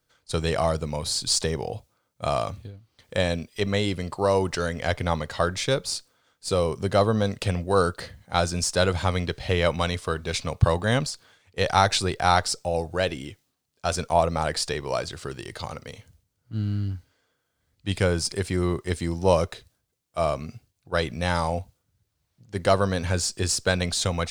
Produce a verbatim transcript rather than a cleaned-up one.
So they are the most stable. Uh, yeah. And it may even grow during economic hardships. So the government can work as instead of having to pay out money for additional programs, it actually acts already as an automatic stabilizer for the economy. Mm. Because if you if you look um, right now, the government has is spending so much